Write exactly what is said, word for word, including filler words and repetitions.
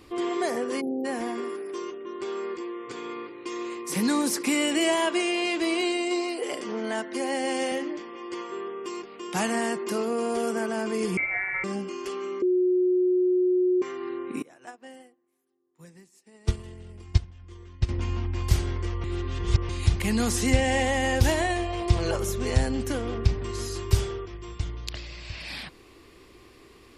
medida se nos quede a vivir en la piel para toda la vida. Y a la vez puede ser que nos lleven los vientos.